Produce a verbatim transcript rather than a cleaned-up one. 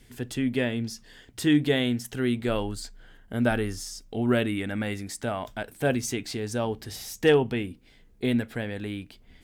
for two games. Two games, three goals. And that is already an amazing start at thirty-six years old to still be in the Premier League.